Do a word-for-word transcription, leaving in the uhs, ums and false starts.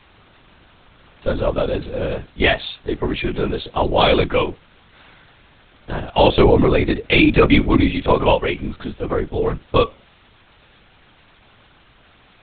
Turns out that is, uh, yes, they probably should have done this a while ago. Uh, also unrelated, A E W wouldn't usually talk about ratings because they're very boring, but